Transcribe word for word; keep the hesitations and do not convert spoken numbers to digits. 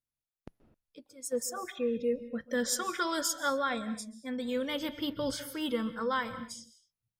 It is associated with the Socialist Alliance and the United People's Freedom Alliance.